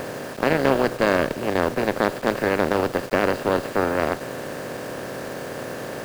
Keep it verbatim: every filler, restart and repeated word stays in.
I don't know what the, you know, being across the country, I don't know what the status was for, uh,